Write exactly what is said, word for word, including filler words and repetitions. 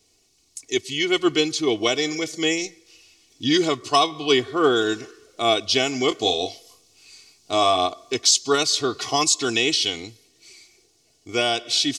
If you've ever been to a wedding with me, you have probably heard uh, Jen Whipple uh, express her consternation that she